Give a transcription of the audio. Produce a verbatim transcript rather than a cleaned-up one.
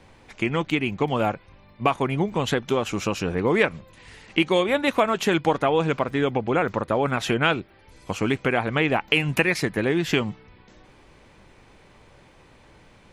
que no quiere incomodar bajo ningún concepto a sus socios de gobierno. Y como bien dijo anoche el portavoz del Partido Popular, el portavoz nacional, José Luis Pérez Almeida, en trece Televisión,